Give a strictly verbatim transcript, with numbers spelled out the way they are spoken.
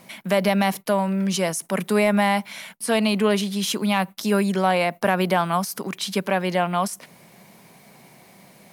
vedeme v tom, že sportujeme. Co je nejdůležitější u nějakého jídla je pravidelnost, určitě pravidelnost.